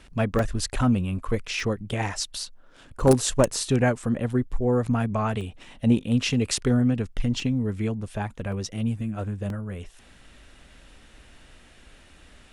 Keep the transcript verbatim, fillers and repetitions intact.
My breath was coming in quick, short gasps. Cold sweat stood out from every pore of my body, and the ancient experiment of pinching revealed the fact that I was anything other than a wraith.